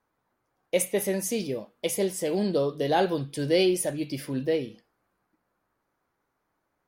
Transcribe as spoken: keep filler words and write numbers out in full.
Este sencillo es el segundo del álbum Today is a Beautiful Day.